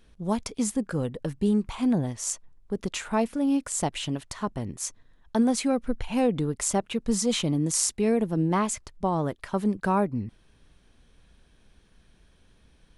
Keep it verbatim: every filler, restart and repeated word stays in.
What is the good of being penniless, with the trifling exception of tuppence, unless you are prepared to accept your position in the spirit of a masked ball at Covent Garden?